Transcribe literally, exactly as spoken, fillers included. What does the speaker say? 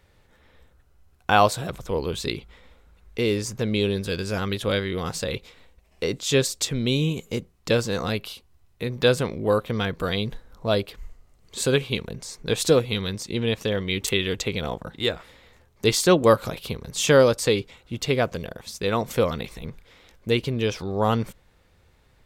I also have with World War Z, is the mutants or the zombies, whatever you want to say. It just, to me, it doesn't, like, it doesn't work in my brain. Like, so they're humans. They're still humans, even if they're mutated or taken over. Yeah. They still work like humans. Sure, let's say you take out the nerves. They don't feel anything. They can just run.